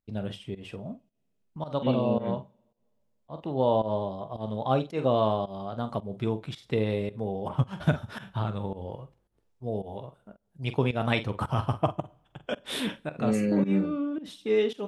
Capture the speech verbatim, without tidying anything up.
になるシチュエーション。まあだから、うんうんうん。あとは、あの、相手がなんかもう病気して、もうあの、もう見込みがないとかなんうかそういんうん。うシチュエーション